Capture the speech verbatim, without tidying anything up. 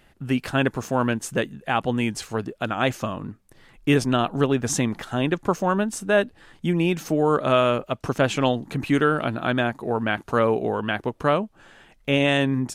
the kind of performance that Apple needs for the, an iPhone is not really the same kind of performance that you need for a, a professional computer, an iMac or Mac Pro or MacBook Pro. And